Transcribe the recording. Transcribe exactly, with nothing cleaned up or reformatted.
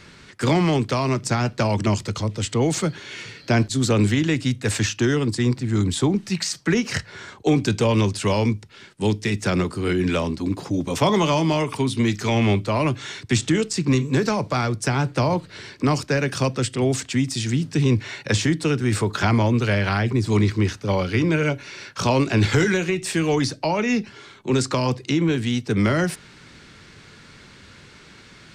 Grand Montana, zehn Tage nach der Katastrophe. Dann Susanne Wille gibt ein verstörendes Interview im Sonntagsblick. Und der Donald Trump will jetzt auch noch Grönland und Kuba. Fangen wir an, Markus, mit Grand Montana. Die Bestürzung nimmt nicht ab. Auch zehn Tage nach dieser Katastrophe. Die Schweiz ist weiterhin erschüttert wie von keinem anderen Ereignis, wo ich mich daran erinnern kann. Ein Höllenritt für uns alle. Und es geht immer weiter. Murph